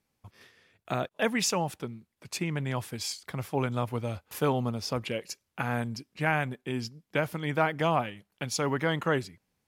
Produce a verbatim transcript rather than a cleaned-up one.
Uh, every so often, the team in the office kind of fall in love with a film and a subject, and Jan is definitely that guy, and so we're going crazy.